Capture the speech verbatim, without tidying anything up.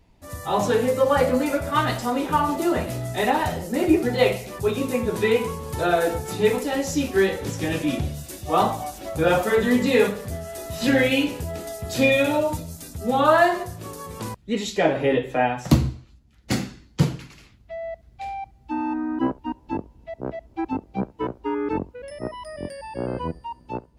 Also hit the like and leave a comment, tell me how I'm doing, and uh, maybe predict what you think the big uh, table tennis secret is going to be. Well, without further ado, three, two, one, you just gotta hit it fast.